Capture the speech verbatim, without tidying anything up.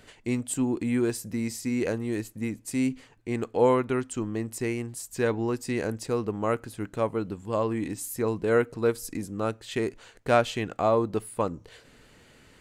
into U S D C and U S D T in order to maintain stability until the market recovers. The value is still there. Cliffs is not cashing out the fund.